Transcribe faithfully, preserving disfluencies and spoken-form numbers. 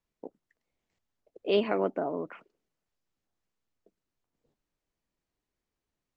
Es agotador.